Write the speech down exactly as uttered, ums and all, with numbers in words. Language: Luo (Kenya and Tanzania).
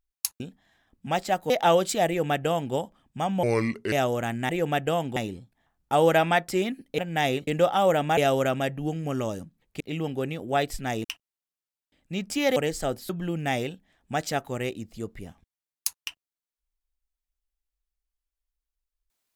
machako e aoche ariyo madongo mamol e aora Nile madongo Nile. Aora matin e Nile kendo aora mar aora maduong' moloyo iluongo ni White Nile. Nitiere South Blue Nile machakore Ethiopia.